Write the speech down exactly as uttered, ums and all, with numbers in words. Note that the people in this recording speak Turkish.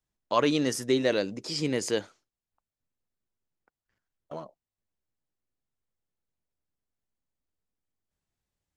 Arı iğnesi değil herhalde. Dikiş iğnesi. Ama